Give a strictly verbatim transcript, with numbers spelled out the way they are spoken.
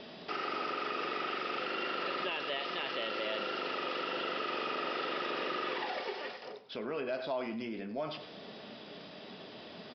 It's not that, not that bad. So really, that's all you need. And once